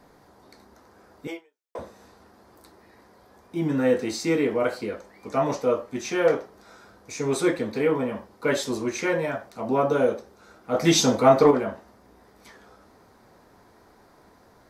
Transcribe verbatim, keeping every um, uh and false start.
И именно этой серии Warhead, потому что отвечают очень высоким требованиям качества звучания, обладают отличным контролем